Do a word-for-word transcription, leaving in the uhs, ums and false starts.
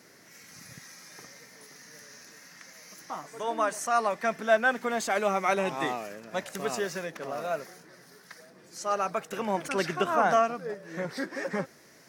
دوماج الصاله وكان بلانا كنا نشعلوها مع الهدي آه ما كتبتش يا شريك الله غالب الصاله باك تغمهم تطلق الدخان